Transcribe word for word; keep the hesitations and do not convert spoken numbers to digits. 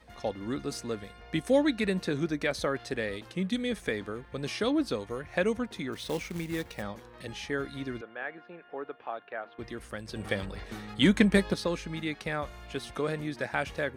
called Rootless Living. Before we get into who the guests are today, can you do me a favor? When the show is over, head over to your social media account and share either the magazine or the podcast with your friends and family. You can pick the social media account. Just go ahead and use the hashtag